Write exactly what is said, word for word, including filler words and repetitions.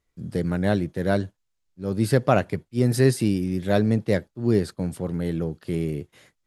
de manera literal. Lo dice para que pienses y realmente actúes conforme lo que